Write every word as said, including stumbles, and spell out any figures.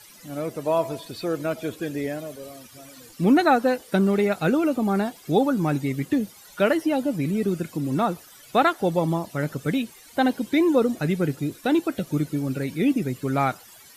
முன்னதாக தன்னுடைய அலுவலகமான ஓவல் மாளிகையை விட்டு கடைசியாக வெளியேறுவதற்கு முன்னால் பராக் ஒபாமா வழக்கப்படி தனக்கு பின் வரும் அதிபருக்கு தனிப்பட்ட குறிப்பு ஒன்றை எழுதி வைத்துள்ளார்.